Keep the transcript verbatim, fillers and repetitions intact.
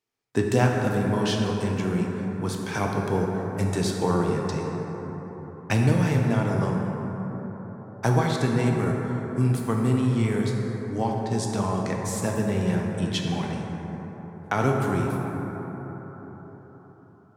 The depth of emotional injury was palpable and disorienting. I know I am not alone. I watched a neighbor who for many years walked his dog at seven a m each morning, out of grief